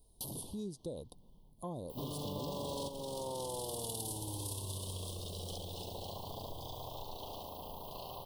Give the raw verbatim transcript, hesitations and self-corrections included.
He is dead. I at least am alive.